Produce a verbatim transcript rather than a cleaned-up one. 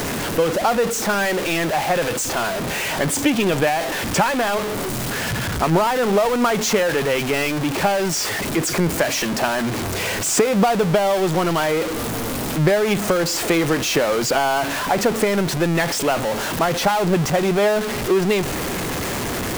both of its time and ahead of its time. And speaking of that, time out. I'm riding low in my chair today, gang, because it's confession time. Saved by the Bell was one of my very first favorite shows. Uh, I took fandom to the next level. My childhood teddy bear, it was named